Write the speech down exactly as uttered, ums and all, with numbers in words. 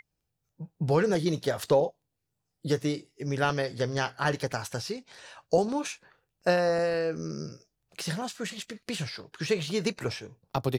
μπορεί να γίνει και αυτό, γιατί μιλάμε για μια άλλη κατάσταση, όμως ε, ξεχνάς ποιους έχεις πίσω σου, ποιους έχεις δίπλο σου. Από τη